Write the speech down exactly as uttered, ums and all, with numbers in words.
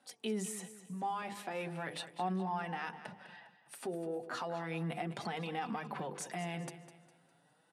is my favourite online app for colouring and planning out my quilts, and